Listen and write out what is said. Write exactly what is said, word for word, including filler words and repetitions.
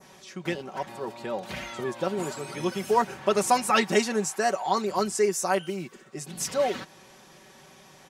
to get an up throw kill. So he's definitely what he's going to be looking for. But the Sun Salutation instead on the unsafe side B is still